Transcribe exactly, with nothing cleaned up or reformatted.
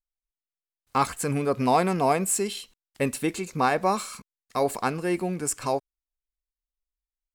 achtzehnhundertneunundneunzig entwickelt Maybach auf Anregung des Kaufmanns